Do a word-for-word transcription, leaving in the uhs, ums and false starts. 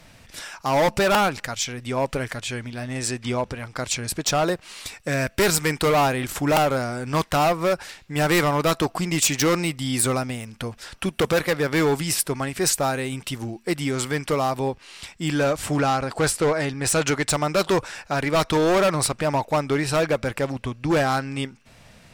A Opera, il carcere di Opera, il carcere milanese di Opera è un carcere speciale, eh, per sventolare il foulard Notav mi avevano dato quindici giorni di isolamento, tutto perché vi avevo visto manifestare in tv ed io sventolavo il foulard. Questo è il messaggio che ci ha mandato, è arrivato ora, non sappiamo a quando risalga perché ha avuto due anni